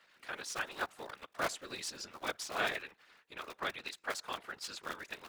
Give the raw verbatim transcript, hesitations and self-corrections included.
kind of signing up for, and the press releases and the website, and you know they'll probably do these press conferences where everything looks